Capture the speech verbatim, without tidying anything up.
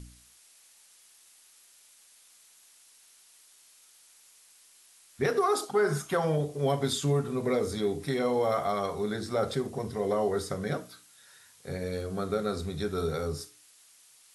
Vê duas coisas que é um, um absurdo no Brasil, que é o, a- o legislativo controlar o orçamento, é, mandando as medidas, as